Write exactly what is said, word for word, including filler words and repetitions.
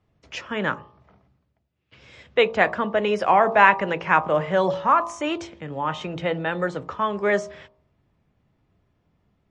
China. Big tech companies are back in the Capitol Hill hot seat. In Washington, members of Congress